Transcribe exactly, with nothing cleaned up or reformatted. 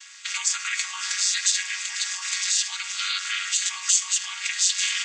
North American markets, extremely important markets, one of the strong source markets.